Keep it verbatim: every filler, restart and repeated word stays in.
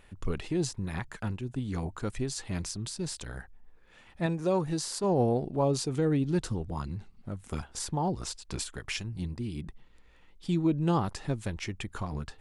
put his neck under the yoke of his handsome sister, and though his soul was a very little one, of the smallest description indeed, he would not have ventured to call it